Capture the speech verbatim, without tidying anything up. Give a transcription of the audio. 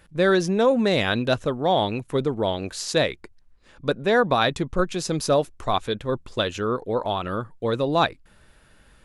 There is no man doth a wrong for the wrong's sake, but thereby to purchase himself profit or pleasure or honor or the like.